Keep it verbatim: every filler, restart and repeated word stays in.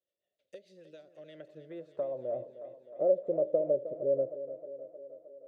Exisiltä on nimetty viisi talmea. Äänestymättä talmet nimet